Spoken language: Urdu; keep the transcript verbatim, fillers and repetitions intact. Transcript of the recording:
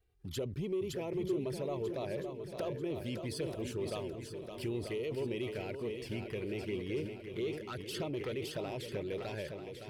جب بھی میری کار میں کوئی مسئلہ ہوتا ہے تب میں وی پی سے خوش ہوتا ہوں کیونکہ وہ میری کار کو ٹھیک کرنے کے لیے ایک اچھا میکینک تلاش کر لیتا ہے۔